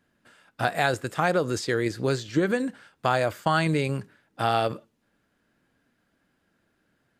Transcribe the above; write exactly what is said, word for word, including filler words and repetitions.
uh, as the title of the series, was driven by a finding of